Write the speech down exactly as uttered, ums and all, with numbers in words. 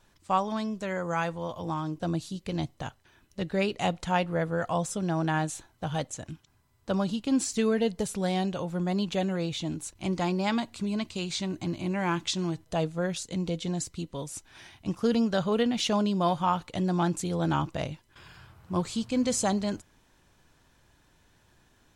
following their arrival along the Mohicanita, the great ebb tide river also known as the Hudson. The Mohicans stewarded this land over many generations in dynamic communication and interaction with diverse indigenous peoples, including the Haudenosaunee Mohawk and the Munsee Lenape. Mohican descendants